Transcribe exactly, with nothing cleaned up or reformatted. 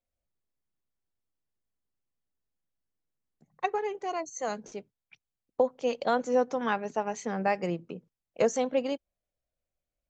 Agora é interessante, porque antes eu tomava essa vacina da gripe. Eu sempre gripava,